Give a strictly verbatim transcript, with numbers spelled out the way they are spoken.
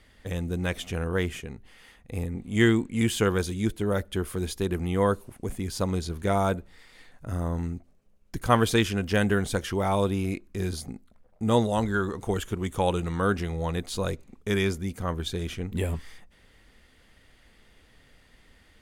and the next generation. And you you serve as a youth director for the state of New York with the Assemblies of God. Um, the conversation of gender and sexuality is no longer, of course, could we call it an emerging one. It's like it is the conversation. Yeah.